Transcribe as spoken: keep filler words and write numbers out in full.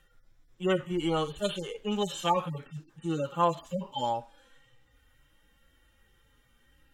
you know, especially English soccer to, to college football,